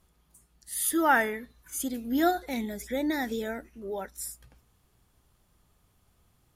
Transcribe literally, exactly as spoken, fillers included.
Swire sirvió en los Grenadier Guards.